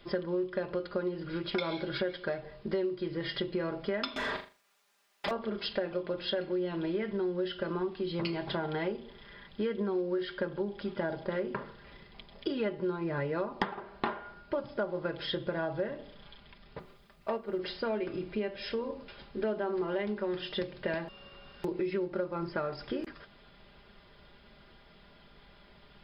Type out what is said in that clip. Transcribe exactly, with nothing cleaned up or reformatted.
Cebulkę pod koniec wrzuciłam troszeczkę dymki ze szczypiorkiem. Oprócz tego potrzebujemy jedną łyżkę mąki ziemniaczanej, jedną łyżkę bułki tartej i jedno jajo, podstawowe przyprawy. Oprócz soli i pieprzu dodam maleńką szczyptę ziół prowansalskich.